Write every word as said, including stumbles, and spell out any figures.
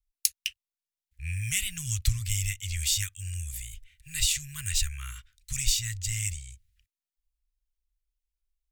Mere no turugire irio cia umuthi na ciuma na cama kuri cia Jerry.